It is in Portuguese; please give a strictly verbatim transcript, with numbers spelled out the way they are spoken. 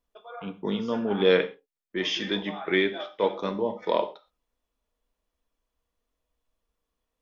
incluindo uma mulher vestida de preto tocando uma flauta.